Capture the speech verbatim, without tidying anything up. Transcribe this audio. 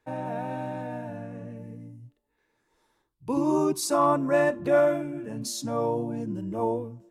Boots on red dirt and snow in the north,